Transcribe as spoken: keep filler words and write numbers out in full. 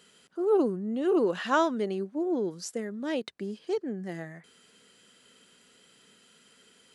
Who knew how many wolves there might be hidden there?